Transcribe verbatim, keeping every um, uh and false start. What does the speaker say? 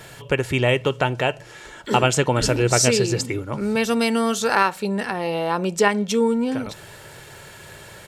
perfilar tot tancat abans de començar les vacances sí, d'estiu, no? Més o menys a, fin, eh, a mitjan juny. Claro.